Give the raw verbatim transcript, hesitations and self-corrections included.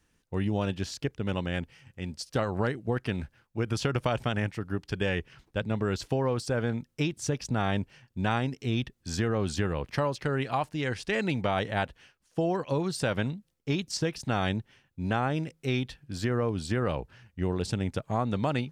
or you want to just skip the middleman and start right working with the Certified Financial Group today, that number is four oh seven, eight six nine, nine eight zero zero. Charles Curry off the air, standing by at four oh seven, eight six nine, nine eight zero zero. You're listening to On the Money